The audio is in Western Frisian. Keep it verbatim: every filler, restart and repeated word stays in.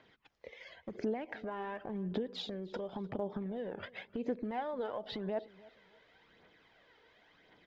It lek waard ûntdutsen troch in programmeur dy't it meldde op syn website.